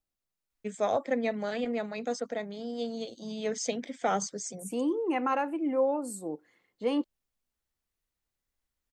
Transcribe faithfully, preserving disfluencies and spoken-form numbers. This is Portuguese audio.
vó pra minha mãe, a minha mãe passou pra mim e e eu sempre faço, assim. Sim, é maravilhoso. Gen